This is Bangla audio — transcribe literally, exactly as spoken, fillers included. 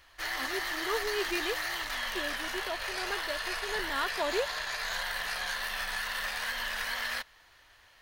আমি বুড়ো হয়ে গেলে কেউ যদি তখন আমার দেখাশোনা না করে?